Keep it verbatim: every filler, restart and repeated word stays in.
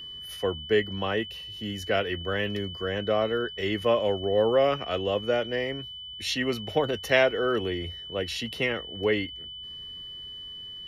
for Big Mike. He's got a brand new granddaughter, Ava Aurora. I love that name. She was born a tad early. Like, she can't wait